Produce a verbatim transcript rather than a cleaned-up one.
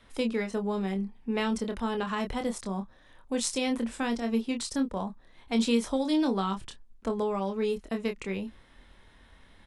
figure of the woman mounted upon a high pedestal, which stands in front of a huge temple, and she is holding aloft the laurel wreath of victory.